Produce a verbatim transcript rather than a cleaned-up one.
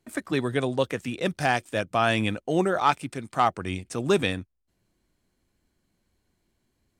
Specifically, we're going to look at the impact that buying an owner-occupant property to live in